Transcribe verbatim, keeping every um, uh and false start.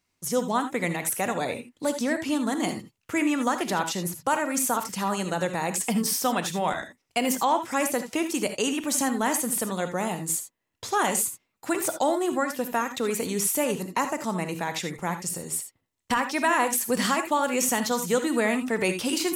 you'll want for your next getaway, like European linen, premium luggage options, buttery soft Italian leather bags, and so much more. And it's all priced at fifty to eighty percent less than similar brands. Plus, Quince only works with factories that use safe and ethical manufacturing practices. Pack your bags with high-quality essentials you'll be wearing for vacations